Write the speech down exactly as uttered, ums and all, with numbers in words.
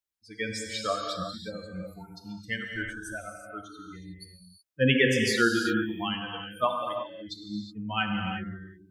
It was against the Sharks in two thousand fourteen. Tanner Pearson sat out the first two games. Then he gets inserted into the lineup, and it felt like, at least in my memory,